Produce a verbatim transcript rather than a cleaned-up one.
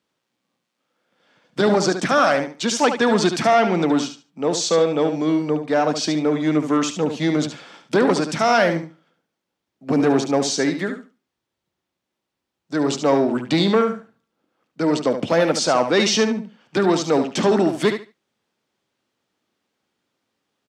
There was a time, just like there was a time when there was no sun, no moon, no galaxy, no universe, no humans. There was a time when there was no Savior. There was no Redeemer. There was no plan of salvation. There was no total victory.